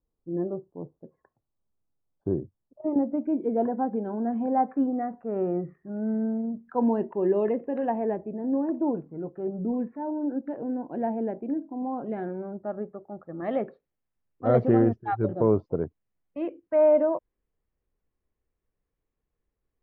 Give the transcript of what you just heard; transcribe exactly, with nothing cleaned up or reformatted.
Fascinan los postres. Sí. Imagínate que ella le fascina una gelatina que es mm, como de colores, pero la gelatina no es dulce. Lo que endulza un- uno- la gelatina es como le dan un tarrito con crema de leche. De Ah, leche sí, viste condensada, ese perdón. postre. Sí, pero